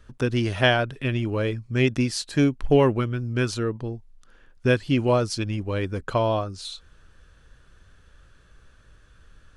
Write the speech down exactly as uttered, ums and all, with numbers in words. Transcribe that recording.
that he had anyway made these two poor women miserable, that he was anyway the cause.